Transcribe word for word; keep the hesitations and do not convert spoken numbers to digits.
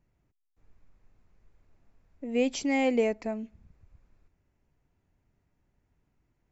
вечное лето